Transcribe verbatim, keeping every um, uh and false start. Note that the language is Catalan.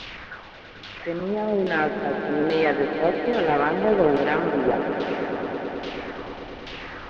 Tenia una alta xemeneia de ferro a la banda del gran biaix.